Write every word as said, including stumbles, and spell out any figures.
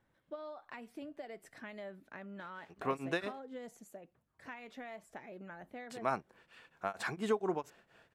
Well, I think that it's kind of I'm not 그런데, a psychologist, a psychiatrist, I'm not a therapist. 하지만 아, 장기적으로 봤을